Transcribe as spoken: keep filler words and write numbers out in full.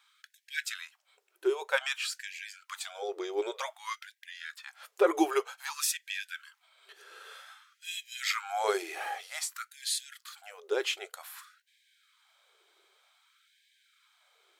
покупателей, то его коммерческая жизнь потянула бы его на другое предприятие, торговлю велосипедами. И, боже мой, есть такой сорт неудачников.